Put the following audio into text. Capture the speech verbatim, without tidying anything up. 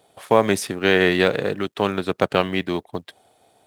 Parfois, mais c'est vrai, il y a le temps ne nous a pas permis de cont